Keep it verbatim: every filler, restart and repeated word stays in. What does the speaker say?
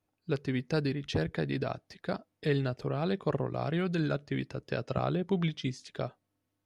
L'attività di ricerca e didattica è il naturale corollario dell'attività teatrale e pubblicistica.